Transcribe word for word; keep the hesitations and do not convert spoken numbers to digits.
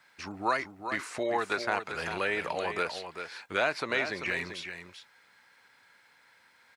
right, right before, before this happened. They laid all, laid of, this. all of this. That's amazing, That's amazing James. James.